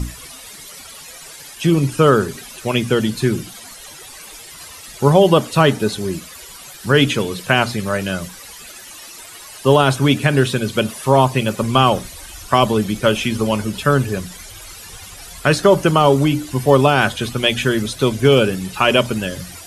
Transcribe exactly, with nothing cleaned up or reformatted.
June third, twenty thirty-two. We're holed up tight this week. Rachel is passing right now. The last week, Henderson has been frothing at the mouth, probably because she's the one who turned him. I scoped him out a week before last just to make sure he was still good and tied up in there.